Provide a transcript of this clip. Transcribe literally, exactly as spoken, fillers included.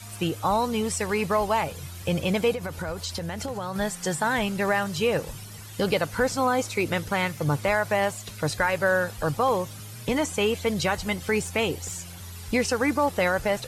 It's the all-new Cerebral Way, an innovative approach to mental wellness designed around you. You'll get a personalized treatment plan from a therapist, prescriber, or both in a safe and judgment-free space. Your Cerebral therapist